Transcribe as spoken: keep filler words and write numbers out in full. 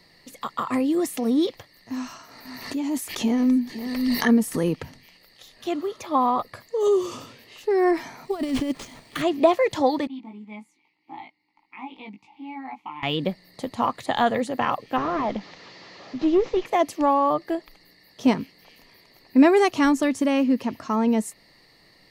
Are you asleep? Oh, yes, Kim. Kim. I'm asleep. Can we talk? Oh, sure. What is it? I've never told anybody this, but I am terrified to talk to others about God. Do you think that's wrong? Kim, remember that counselor today who kept calling us